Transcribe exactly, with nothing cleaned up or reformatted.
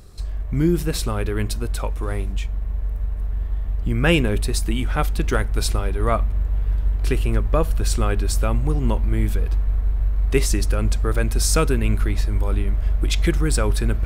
Move the slider into the top range. You may notice that you have to drag the slider up. Clicking above the slider's thumb will not move it. This is done to prevent a sudden increase in volume, which could result in a